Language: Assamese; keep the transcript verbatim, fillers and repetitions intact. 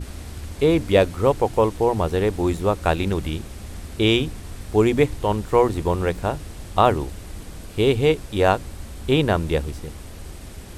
এই ব্যাঘ্ৰ প্ৰকল্পৰ মাজেৰে বৈ যোৱা কালি নদী এই পৰিৱেশ তন্ত্ৰৰ জীৱনৰেখা, আৰু সেয়েহে ইয়াক এই নাম দিয়া হৈছে।